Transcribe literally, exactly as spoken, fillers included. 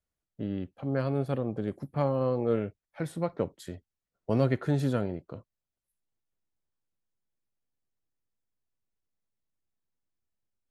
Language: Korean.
이 판매하는 사람들이 쿠팡을 할 수밖에 없지. 워낙에 큰 시장이니까.